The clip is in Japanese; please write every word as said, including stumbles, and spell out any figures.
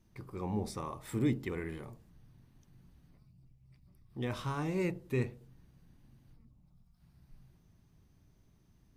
曲がもうさ古いって言われるじゃん。いや早えって。